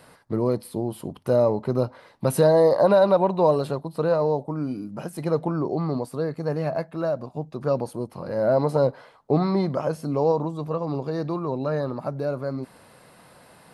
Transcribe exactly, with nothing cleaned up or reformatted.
بالوايت صوص وبتاع وكده. بس يعني انا انا برضو علشان اكون صريح، هو كل بحس كده كل ام مصريه كده ليها اكله بتحط فيها بصمتها. يعني انا مثلا امي بحس اللي هو الرز والفراخ والملوخيه دول والله يعني ما حد يعرف يعمل